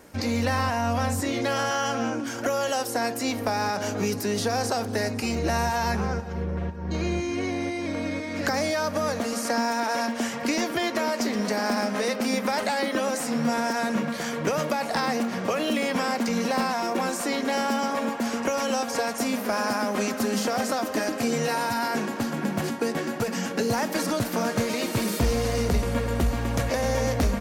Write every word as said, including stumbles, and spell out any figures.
Roll up Sativa with two shots of tequila. Kaya Bolisa, give me that ginger, make it bad I know see man. No bad I, only my dealer once in now. Roll up Sativa with two shots of tequila. Life is good for the living.